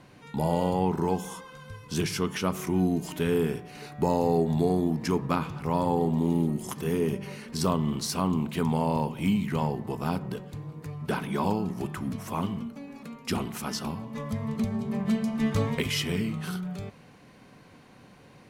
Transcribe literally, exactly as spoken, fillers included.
ما رخ ز شکر افروخته، با موج و بحر آموخته، زانسان که ماهی را بود دریا و طوفان جان فزا. ای شیخ